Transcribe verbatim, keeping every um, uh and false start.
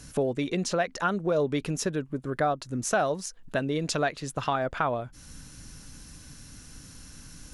For the intellect and will be considered with regard to themselves, then the intellect is the higher power.